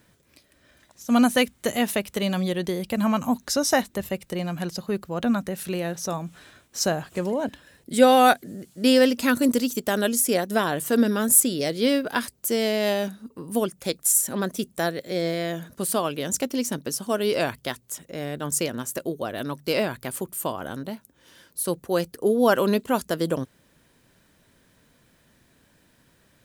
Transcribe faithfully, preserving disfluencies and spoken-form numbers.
Så man har sett effekter inom juridiken. Har man också sett effekter inom hälso- och sjukvården, att det är fler som söker vård? Ja, det är väl kanske inte riktigt analyserat varför, men man ser ju att eh, våldtäkts, om man tittar eh, på Sahlgrenska till exempel, så har det ju ökat eh, de senaste åren och det ökar fortfarande. Så på ett år, och nu pratar vi om